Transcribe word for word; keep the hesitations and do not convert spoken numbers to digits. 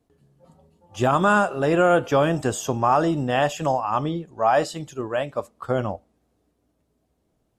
Jama later joined the Somali National Army, rising to the rank of colonel.